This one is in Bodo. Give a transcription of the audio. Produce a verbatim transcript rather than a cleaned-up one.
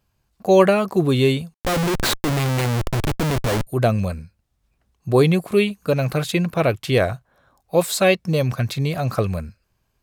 क'डआ गुबैयै पाब्लिक स्कुलिंनि बिथांखिफोरनिफ्राय उदांमोन, बयनिख्रुइ गोनांथारसिन फारागथिया अफसाइड नेम खान्थिनि आंखालमोन।